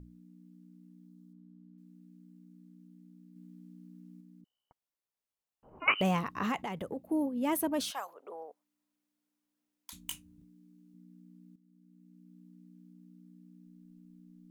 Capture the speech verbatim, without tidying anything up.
Ɗaya a haɗa da uku ya zama sha huɗu.